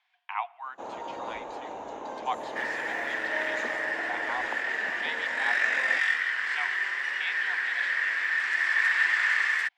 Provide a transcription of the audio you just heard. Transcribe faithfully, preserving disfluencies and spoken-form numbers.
outward to trying to talk specifically to people about how maybe having so in your ministry.